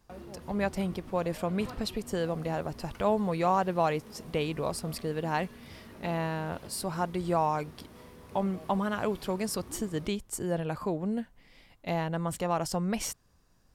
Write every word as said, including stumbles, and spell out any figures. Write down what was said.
Om jag tänker på det från mitt perspektiv, om det hade varit tvärtom och jag hade varit dig då som skriver det här, eh, så hade jag, om, om han är otrogen så tidigt i en relation, eh, när man ska vara som mest